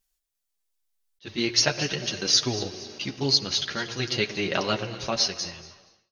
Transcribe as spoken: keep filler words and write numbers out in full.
To be accepted into the school, pupils must currently take the eleven plus exam.